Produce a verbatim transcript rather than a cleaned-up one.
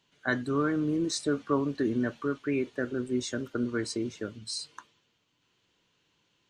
A Durham minister prone to inappropriate television conversations.